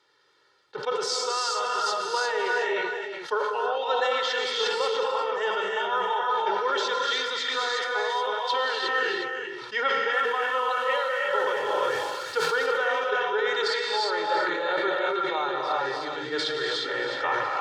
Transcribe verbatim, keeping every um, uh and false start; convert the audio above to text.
to put the Son on display for all the nations to look upon him and marvel and worship Jesus Christ for all eternity. You have been my little errand boy to bring about the greatest glory that could ever be devised in human history of mankind.